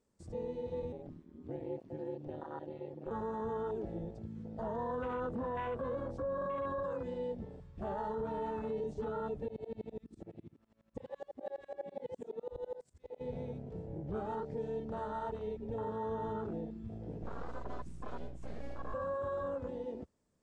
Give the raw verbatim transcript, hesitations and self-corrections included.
Stay, brave, could not ignore it. All of heaven's roaring. Hell, where is your victory? Death, where is your sting? The world could not ignore it.